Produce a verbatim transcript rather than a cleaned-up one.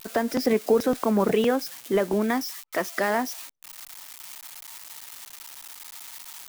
importantes recursos como ríos, lagunas, cascadas.